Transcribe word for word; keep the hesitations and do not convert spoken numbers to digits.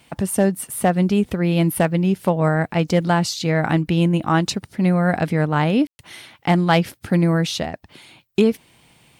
Episodes seventy-three and seventy-four I did last year on being the entrepreneur of your life and lifepreneurship. If